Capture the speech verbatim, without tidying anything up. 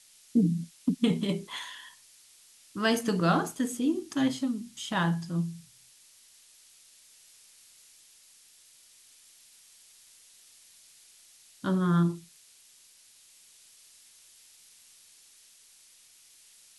Mas tu gosta, assim? Tu acha chato? Aham.